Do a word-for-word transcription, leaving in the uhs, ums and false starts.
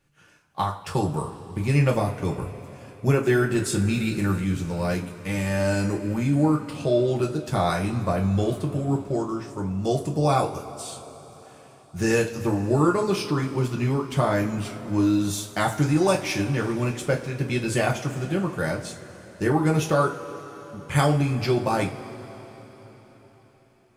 October, beginning of October. Went up there, did some media interviews and the like, and we were told at the time by multiple reporters from multiple outlets that the word on the street was the New York Times was, after the election, everyone expected it to be a disaster for the Democrats, they were going to start pounding Joe Biden.